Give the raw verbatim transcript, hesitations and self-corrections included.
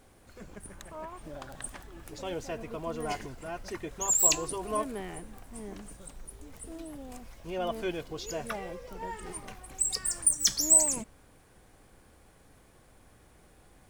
És nagyon szeretik a mazsolátont, látszik, ők nappal mozognak. Nyilván a főnök most le.